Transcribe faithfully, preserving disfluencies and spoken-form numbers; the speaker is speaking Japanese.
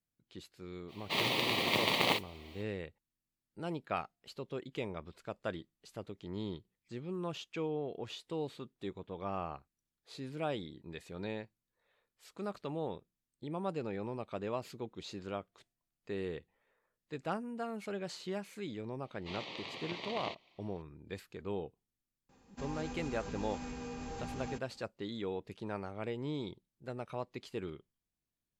気質、まあ基本的にそうなんで、何か人と意見がぶつかったりした時に自分の主張を押し通すっていうことがしづらいんですよね。少なくとも今までの世の中ではすごくしづらくって、でだんだんそれがしやすい世の中になってきてるとは思うんですけど、どんな意見であっても出すだけ出しちゃっていいよ的な流れにだんだん変わってきてる